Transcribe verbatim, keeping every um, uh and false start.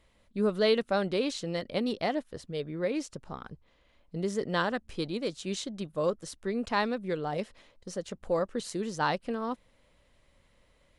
You have laid a foundation that any edifice may be raised upon. And is it not a pity that you should devote the springtime of your life to such a poor pursuit as I can offer?